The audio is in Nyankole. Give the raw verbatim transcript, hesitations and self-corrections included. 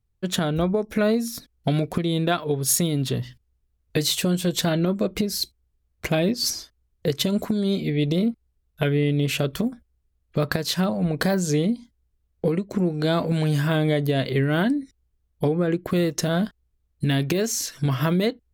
Kya Nobel Prize omu kurinda obusingye. Ekicuncu kya Nobel Peace Prize eky'enkumi ibiri abiri n'ishatu bakakiha omukazi orikuruga omu ihanga rya Iran ou barikweta Narges Mohammed